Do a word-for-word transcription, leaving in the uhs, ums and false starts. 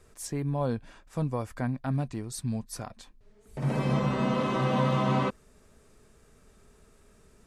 C-Moll von Wolfgang Amadeus Mozart.